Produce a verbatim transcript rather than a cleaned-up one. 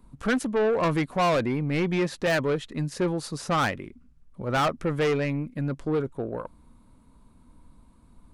principle of equality may be established in civil society without prevailing in the political world.